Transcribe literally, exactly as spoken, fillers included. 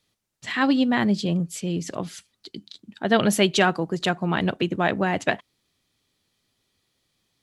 how are you managing to sort of, I don't want to say juggle because juggle might not be the right word, but